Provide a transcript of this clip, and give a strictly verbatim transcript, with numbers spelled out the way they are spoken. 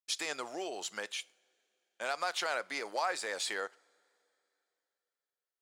Understand the rules, Mitch. And I'm not trying to be a wise ass here.